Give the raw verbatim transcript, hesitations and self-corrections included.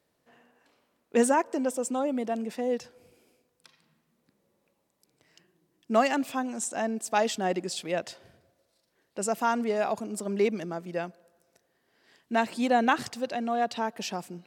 Wer sagt denn, dass das Neue mir dann gefällt? Neuanfang ist ein zweischneidiges Schwert. Das erfahren wir auch in unserem Leben immer wieder. Nach jeder Nacht wird ein neuer Tag geschaffen.